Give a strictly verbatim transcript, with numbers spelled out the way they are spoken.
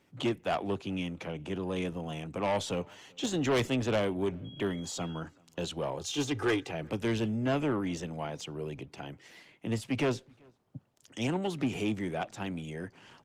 get that looking in, kind of get a lay of the land, but also just enjoy things that I would during the summer as well. It's just a great time. But there's another reason why it's a really good time, and it's because animals' behavior that time of year